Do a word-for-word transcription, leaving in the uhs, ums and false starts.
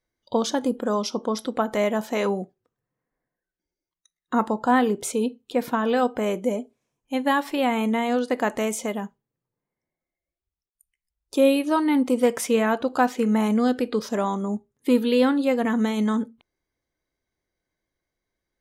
ως αντιπρόσωπος του Πατέρα Θεού. Αποκάλυψη, κεφάλαιο πέντε, εδάφια ένα έως δεκατέσσερα. Και είδον εν τη δεξιά του καθημένου επί του θρόνου, βιβλίων γεγραμμένων